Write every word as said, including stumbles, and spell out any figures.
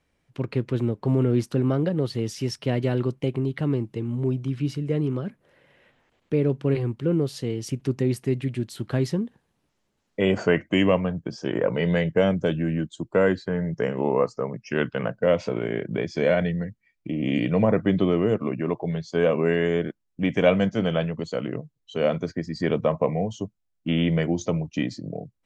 porque pues no, como no he visto el manga, no sé si es que haya algo técnicamente muy difícil de animar, pero por ejemplo, no sé si tú te viste Jujutsu Kaisen. Efectivamente, sí. A mí me encanta Jujutsu Kaisen. Tengo hasta un shirt en la casa de, de ese anime y no me arrepiento de verlo. Yo lo comencé a ver literalmente en el año que salió, o sea, antes que se hiciera tan famoso y me gusta muchísimo.